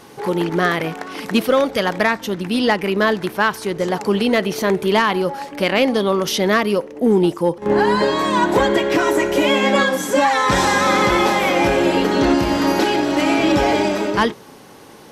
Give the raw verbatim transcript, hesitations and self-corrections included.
con il mare, di fronte all'abbraccio di Villa Grimaldi Fazio e della collina di Sant'Ilario, che rendono lo scenario unico. Oh, quante cose che non sai. Al